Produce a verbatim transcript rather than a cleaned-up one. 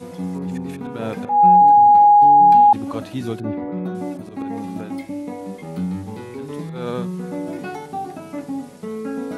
Ich, ich finde, bei, bei Demokratie sollte nicht. Also wenn, wenn